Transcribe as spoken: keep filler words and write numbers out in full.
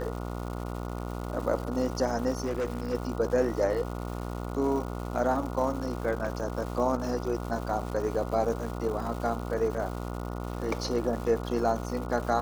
अब अपने चाहने से अगर नियति बदल जाए तो आराम कौन नहीं करना चाहता। कौन है जो इतना काम करेगा, बारह घंटे वहाँ काम करेगा, फिर छः घंटे फ्रीलांसिंग का काम